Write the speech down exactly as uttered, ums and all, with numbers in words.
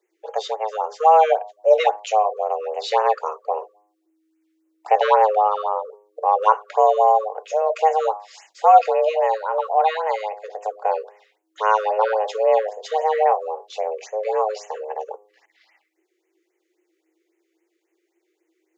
시작해서 서울 의대학 쪽으로 먼저 지원할 것 같고, 그 다음에 뭐, 뭐 마포 쭉 해서 서울 경기는 아마 올해 안에 그래도 조금 다 연락을 준비해서 찾아내려고 지금 준비하고 있어요. 그래서